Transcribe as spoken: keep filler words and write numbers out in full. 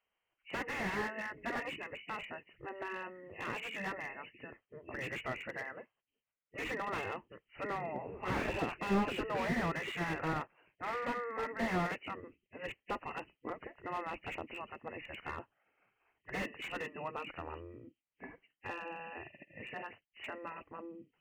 Ja, det er, det er ikke noe statsrett, men um, jeg er ikke det med at det blir det statsrett, eller? Det er ikke noe lenger, for nå, altså nå er jo det ikke, uh, ja, man, man blir jo litt sånn ryttet på det, okay? Når man vet sånn at man ikke skal, det er ikke veldig noen mennesker man uh, ikke helt skjønner at man